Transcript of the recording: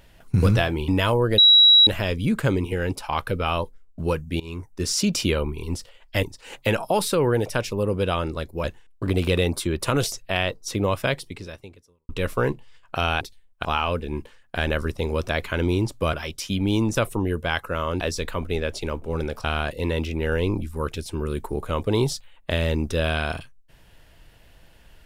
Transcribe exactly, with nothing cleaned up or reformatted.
mm-hmm. what that means. Now we're going to have you come in here and talk about what being the C T O means. And, and also we're going to touch a little bit on like what we're going to get into a ton of at SignalFX, because I think it's a little different, uh, cloud and, and everything, what that kind of means. But I T means stuff from your background as a company that's, you know, born in the cloud in engineering. You've worked at some really cool companies, and, uh,